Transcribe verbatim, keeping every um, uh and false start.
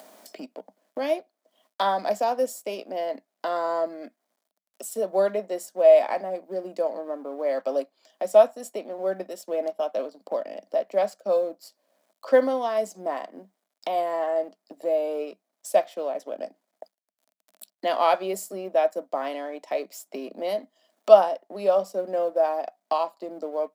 people, right? Um, I saw this statement um, so worded this way, and I really don't remember where, but like I saw this statement worded this way, and I thought that was important, that dress codes criminalize men and they sexualize women. Now, obviously, that's a binary type statement, but we also know that often the world